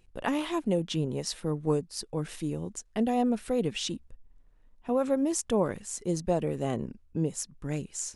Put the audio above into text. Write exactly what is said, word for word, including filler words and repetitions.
But I have no genius for woods or fields, and I am afraid of sheep. However, Miss Doris is better than Miss Brace."